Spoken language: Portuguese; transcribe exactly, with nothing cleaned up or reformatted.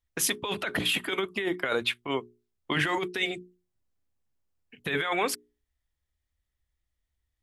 Esse povo tá criticando o quê, cara? Tipo, o jogo tem. Teve algumas